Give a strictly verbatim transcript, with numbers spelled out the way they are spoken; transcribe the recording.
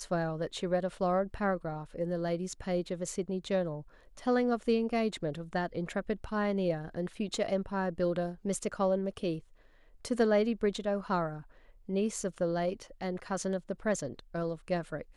Swale that she read a florid paragraph in the ladies' page of a Sydney journal telling of the engagement of that intrepid pioneer and future empire builder, Mister Colin McKeith, to the Lady Bridget O'Hara, niece of the late and cousin of the present Earl of Gaverick.